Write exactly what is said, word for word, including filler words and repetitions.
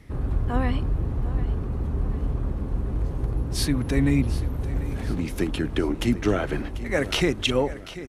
All right. All right. See what they need. Who do you think you're doing? Keep driving. I got a kid, Joel.